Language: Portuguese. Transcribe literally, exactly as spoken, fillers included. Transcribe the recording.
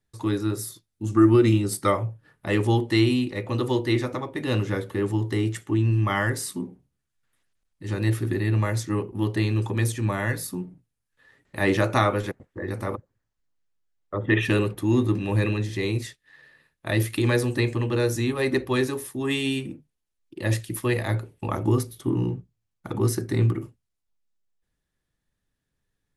coisas, os burburinhos e tal. Aí eu voltei, aí quando eu voltei já tava pegando já, porque eu voltei tipo em março, janeiro, fevereiro, março, eu voltei no começo de março, aí já tava, já, aí já tava, tava fechando tudo, morrendo um monte de gente. Aí fiquei mais um tempo no Brasil, aí depois eu fui, acho que foi ag- agosto, agosto, setembro.